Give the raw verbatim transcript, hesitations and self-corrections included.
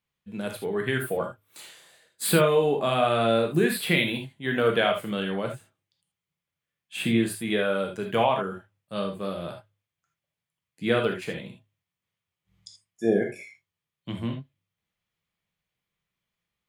and that's what we're here for. So, uh, Liz Cheney, you're no doubt familiar with. She is the uh, the daughter of uh, the other Cheney. Dick. Mm-hmm.